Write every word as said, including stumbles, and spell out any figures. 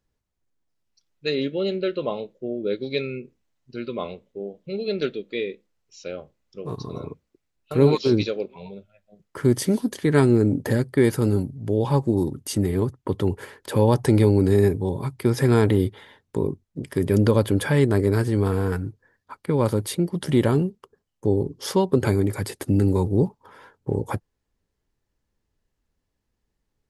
근데 일본인들도 많고 외국인들도 많고 한국인들도 꽤 있어요. 그리고 어, 저는 한국에 그러면은 주기적으로 방문을 해서 그 친구들이랑은 대학교에서는 뭐 하고 지내요? 보통 저 같은 경우는 뭐 학교 생활이 뭐 그 연도가 좀 차이 나긴 하지만 학교 가서 친구들이랑 뭐 수업은 당연히 같이 듣는 거고 뭐